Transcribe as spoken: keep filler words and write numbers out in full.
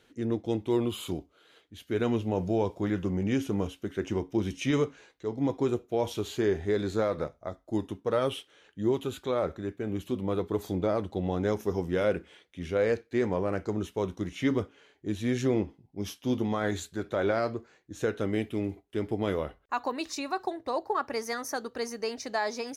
e no contorno sul. Esperamos uma boa acolhida do ministro, uma expectativa positiva, que alguma coisa possa ser realizada a curto prazo e outras, claro, que dependem do estudo mais aprofundado, como o anel ferroviário, que já é tema lá na Câmara Municipal de Curitiba, exige um, um estudo mais detalhado e certamente um tempo maior. A comitiva contou com a presença do presidente da Agência